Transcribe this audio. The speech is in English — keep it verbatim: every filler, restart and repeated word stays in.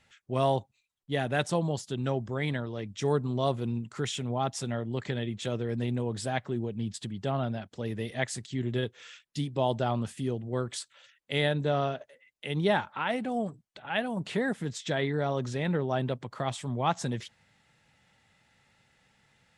Well, yeah, that's almost a no-brainer. Like Jordan Love and Christian Watson are looking at each other and they know exactly what needs to be done on that play. They executed it. Deep ball down the field works. And, uh, and yeah, I don't, I don't care if it's Jair Alexander lined up across from Watson. If